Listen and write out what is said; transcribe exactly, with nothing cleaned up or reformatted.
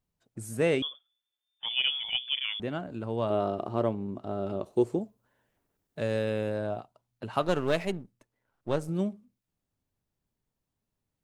ازاي عندنا اللي هو هرم آه، خوفو. آه، الحجر الواحد وزنه